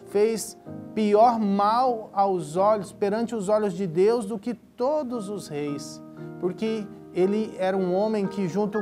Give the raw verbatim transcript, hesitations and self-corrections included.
fez pior mal aos olhos, perante os olhos de Deus, do que todos os reis, porque ele era um homem que junto